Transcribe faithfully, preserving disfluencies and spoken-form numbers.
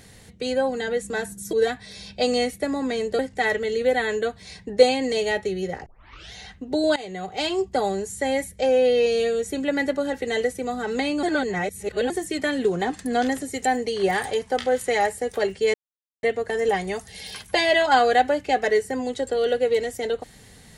Pido una vez más su ayuda en este momento, estarme liberando de negatividad. Bueno, entonces, eh, simplemente pues al final decimos amén o no, no necesitan luna, no necesitan día, esto pues se hace cualquier época del año, pero ahora pues que aparece mucho todo lo que viene siendo